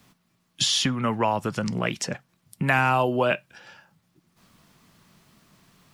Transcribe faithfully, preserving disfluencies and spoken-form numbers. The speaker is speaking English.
sooner rather than later. Now, uh,